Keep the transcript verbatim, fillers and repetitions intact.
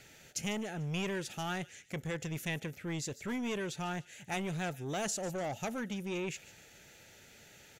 ten meters high compared to the Phantom three's three meters high, and you'll have less overall hover deviation